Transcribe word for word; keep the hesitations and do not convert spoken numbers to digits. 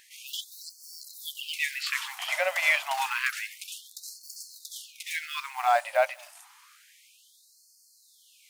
You do this segment because you're going to be using a lot of heavy. You do more than what I did. I didn't